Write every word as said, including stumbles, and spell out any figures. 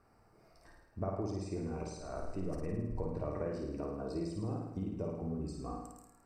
Va posicionar-se activament contra el règim del nazisme i del comunisme.